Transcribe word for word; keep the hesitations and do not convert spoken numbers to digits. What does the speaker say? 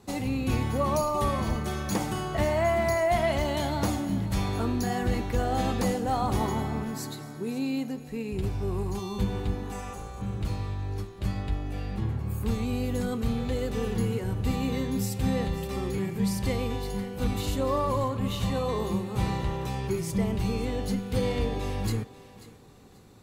People, freedom and liberty are being stripped from every state, from shore to shore. We stand here today